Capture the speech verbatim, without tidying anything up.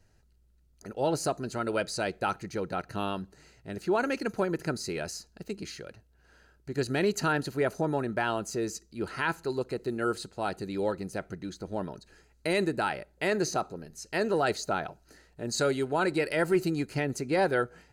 And all the supplements are on the website, D R joe dot com. And if you want to make an appointment to come see us, I think you should. Because many times if we have hormone imbalances, you have to look at the nerve supply to the organs that produce the hormones, and the diet, and the supplements, and the lifestyle. And so you want to get everything you can together.